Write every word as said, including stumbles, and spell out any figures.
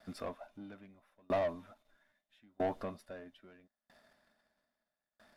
of Living for Love, she walked on stage wearing